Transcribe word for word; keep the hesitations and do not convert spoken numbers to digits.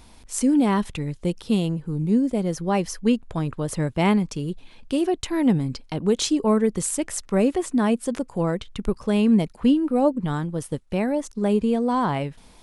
Soon after, the king, who knew that his wife's weak point was her vanity, gave a tournament at which he ordered the six bravest knights of the court to proclaim that Queen Grognon was the fairest lady alive.